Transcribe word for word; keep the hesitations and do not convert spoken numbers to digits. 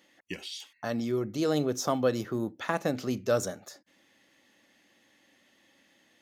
Yes. And you're dealing with somebody who patently doesn't.